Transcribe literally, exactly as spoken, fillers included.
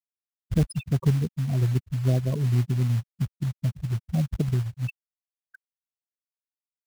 Plötzlich verkündeten alle Mitbewerber Uli Gewinner. Das ist natürlich kein Problem.